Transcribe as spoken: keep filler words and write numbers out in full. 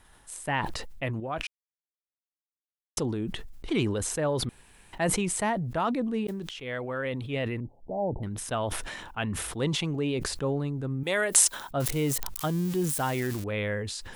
sat and watched the resolute, pitiless salesman as he sat doggedly in the chair wherein he had installed himself, unflinchingly extolling the merits of his undesired wares,